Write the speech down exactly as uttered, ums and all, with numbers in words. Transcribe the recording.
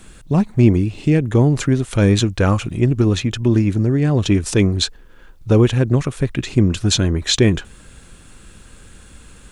Like Mimi, he had gone through the phase of doubt and inability to believe in the reality of things, though it had not affected him to the same extent.